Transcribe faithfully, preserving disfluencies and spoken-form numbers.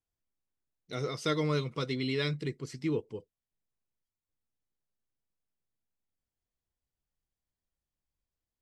O sea, como de compatibilidad entre dispositivos, pues.